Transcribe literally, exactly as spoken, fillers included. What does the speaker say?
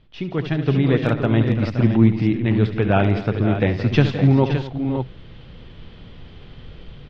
cinquecentomila trattamenti distribuiti negli ospedali statunitensi, ciascuno, ciascuno